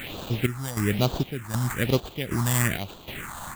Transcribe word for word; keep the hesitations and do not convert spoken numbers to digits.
Sdružuje třicet jedna zemí z Evropské unie a